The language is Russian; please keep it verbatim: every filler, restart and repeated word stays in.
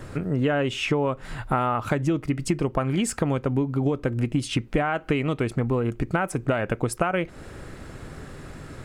Я еще а, ходил к репетитору по английскому, это был год так две тысячи пятый, ну, то есть мне было лет пятнадцать, да, я такой старый.